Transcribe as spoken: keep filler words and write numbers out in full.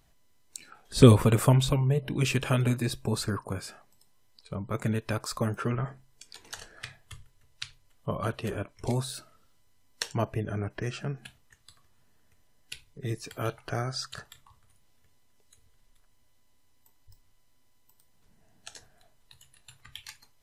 So for the form submit, we should handle this post request. So I'm back in the tags controller, or at here at post mapping annotation. It's a task.